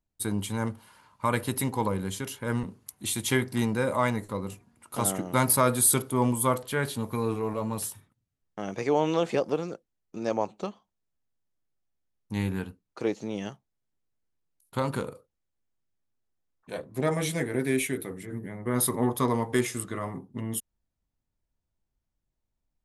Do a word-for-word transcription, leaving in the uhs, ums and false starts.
senin için. Hem hareketin kolaylaşır hem işte çevikliğin de aynı kalır. Kas Ha. kütlen sadece sırt ve omuz artacağı için o kadar zorlanmazsın. Ha. Peki onların fiyatları ne bantta? Neylerin? Kreatinin ya. Kanka ya gramajına göre değişiyor tabii canım. Yani ben sana ortalama beş yüz gramın